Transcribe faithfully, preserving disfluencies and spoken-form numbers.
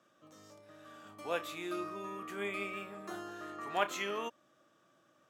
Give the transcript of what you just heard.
What you dream from what you